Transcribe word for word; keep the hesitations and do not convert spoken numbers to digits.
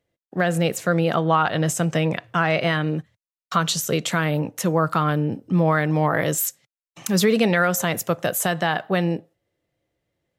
resonates for me a lot and is something I am consciously trying to work on more and more is I was reading a neuroscience book that said that when